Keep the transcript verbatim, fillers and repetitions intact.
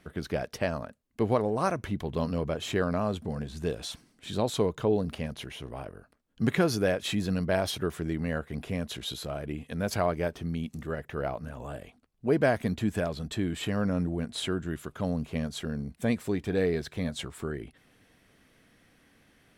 America's Got Talent. But what a lot of people don't know about Sharon Osbourne is this. She's also a colon cancer survivor. And because of that, she's an ambassador for the American Cancer Society, and that's how I got to meet and direct her out in L A. Way back in two thousand two, Sharon underwent surgery for colon cancer and thankfully today is cancer-free.